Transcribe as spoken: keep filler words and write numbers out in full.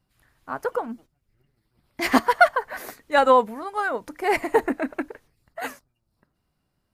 아, 조금. 야, 너 모르는 거면 어떡해.